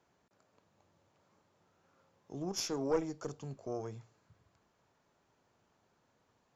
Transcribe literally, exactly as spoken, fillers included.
лучшее у ольги картунковой